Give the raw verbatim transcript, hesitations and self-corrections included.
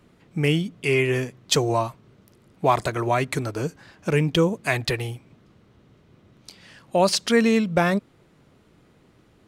May ഏഴ് ചൊവ്വ. വാർത്തകൾ വായിക്കുന്നത് റിൻറ്റോ ആൻ്റണി. ഓസ്ട്രേലിയയിൽ ബാങ്ക്